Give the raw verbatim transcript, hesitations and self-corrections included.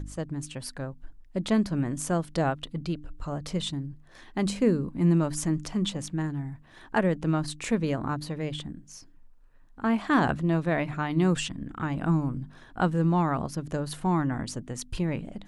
said Mister Scrope, a gentleman self-dubbed a deep politician, and who, in the most sententious manner, uttered the most trivial observations. "I have no very high notion, I own, of the morals of those foreigners at this period.